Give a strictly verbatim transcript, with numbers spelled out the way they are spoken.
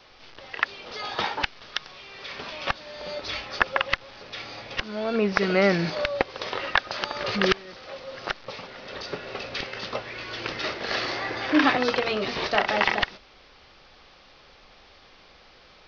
Well, let me zoom in. Weird. I'm giving a step by step.